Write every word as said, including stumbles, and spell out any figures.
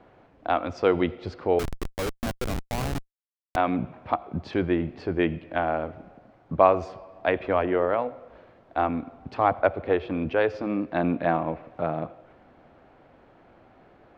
Um, and so we just call the method on um, to the, to the uh, Buzz A P I U R L, um, type application JSON, and our uh,